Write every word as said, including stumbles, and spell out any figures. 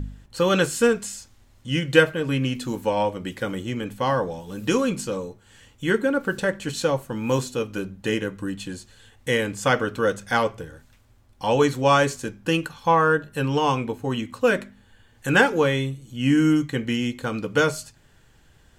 So in a sense, you definitely need to evolve and become a human firewall. In doing so, you're going to protect yourself from most of the data breaches and cyber threats out there. Always wise to think hard and long before you click, and that way you can become the best